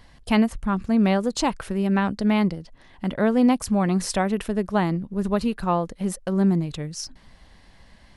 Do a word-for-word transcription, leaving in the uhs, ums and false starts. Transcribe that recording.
Kenneth promptly mailed a check for the amount demanded, and early next morning started for the Glen with what he called his eliminators.